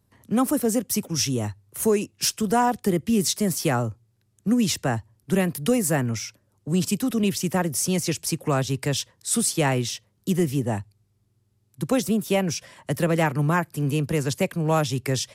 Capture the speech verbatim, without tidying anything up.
Não foi fazer psicologia, foi estudar terapia existencial. No I S P A, durante dois anos, o Instituto Universitário de Ciências Psicológicas, Sociais e da Vida. Depois de vinte anos a trabalhar no marketing de empresas tecnológicas